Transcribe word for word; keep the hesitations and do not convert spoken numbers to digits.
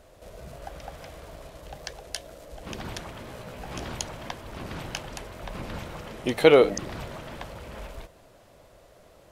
You could have...